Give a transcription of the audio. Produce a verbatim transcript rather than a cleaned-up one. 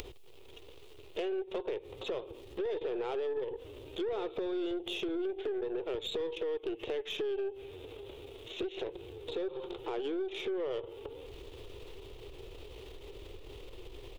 And okay, so there is another rule. You are going to implement a social detection system. So are you sure